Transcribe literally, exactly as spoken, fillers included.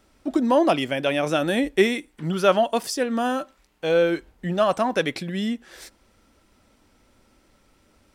beaucoup de monde dans les vingt dernières années et nous avons officiellement euh, une entente avec lui